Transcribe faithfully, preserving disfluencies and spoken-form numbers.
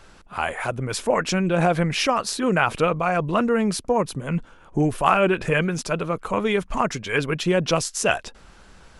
I had the misfortune to have him shot soon after by a blundering sportsman who fired at him instead of a covey of partridges which he had just set.